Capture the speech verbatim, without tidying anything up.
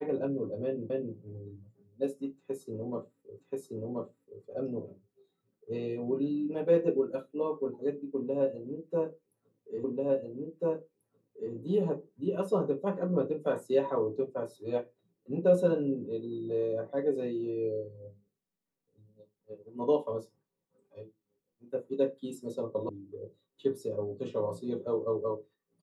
الأمن والأمان من الناس دي تحس إن هم تحس إن هم في أمن وأمان. آآ والمبادئ والأخلاق والحاجات دي كلّها إن أنت كلّها إن أنت آآ دي هت دي أصلًا هتنفعك قبل ما تنفع السياحة وتنفع السياح. إن أنت مثلًا ال حاجة زي النضافة مثلًا، أنت في إيدك كيس مثلًا طلّعت شيبسي أو تشرب عصير أو، أو، أو،